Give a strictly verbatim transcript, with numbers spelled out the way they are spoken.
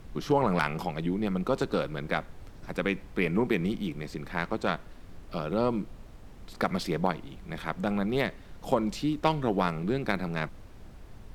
ช่วงหลังๆของอายุเนี่ยมันก็จะเกิดเหมือนกับอาจจะไปเปลี่ยนนู่นเปลี่ยนนี้อีกในสินค้าก็จะ เอ่อ เริ่มกลับมาเสียบ่อยอีกนะครับดังนั้นเนี่ยคนที่ต้องระวังเรื่องการทำงาน